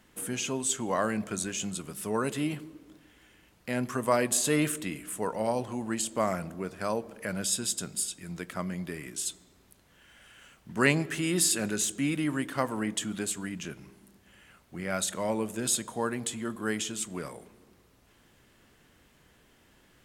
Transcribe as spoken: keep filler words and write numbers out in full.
officials who are in positions of authority, and provide safety for all who respond with help and assistance in the coming days. Bring peace and a speedy recovery to this region. We ask all of this according to your gracious will.